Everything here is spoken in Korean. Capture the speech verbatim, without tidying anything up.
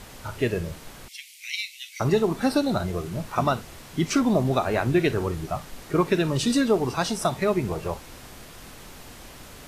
받게 되는, 강제적으로 폐쇄는 아니거든요. 다만 입출금 업무가 아예 안 되게 돼버립니다. 그렇게 되면 실질적으로 사실상 폐업인 거죠.